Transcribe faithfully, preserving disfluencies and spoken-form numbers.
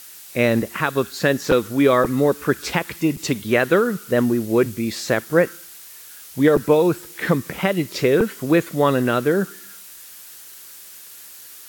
and have a sense of we are more protected together than we would be separate. We are both competitive with one another,